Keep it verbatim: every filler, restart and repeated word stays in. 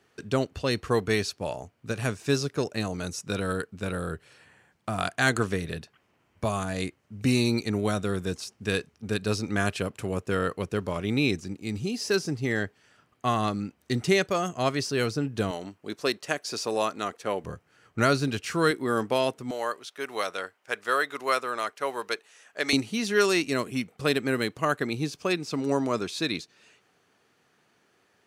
that don't play pro baseball, that have physical ailments that are that are uh, aggravated by being in weather that's that that doesn't match up to what their what their body needs. And, and he says in here, um, in Tampa, obviously I was in a dome. We played Texas a lot in October. When I was in Detroit, we were in Baltimore. It was good weather. Had very good weather in October. But, I mean, he's really, you know, he played at Minute Maid Park. I mean, he's played in some warm weather cities.